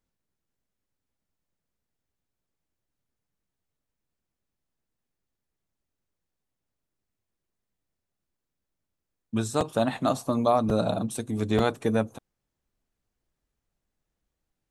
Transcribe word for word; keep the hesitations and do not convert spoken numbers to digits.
بالظبط، يعني احنا اصلا بعد امسك الفيديوهات كده